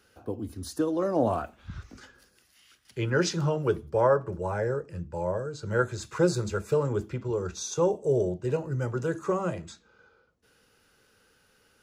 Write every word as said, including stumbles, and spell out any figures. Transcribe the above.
but we can still learn a lot. A nursing home with barbed wire and bars. America's prisons are filling with people who are so old they don't remember their crimes.